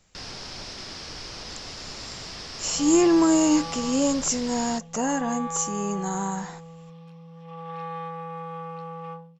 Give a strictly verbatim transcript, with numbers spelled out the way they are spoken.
фильмы квентина тарантино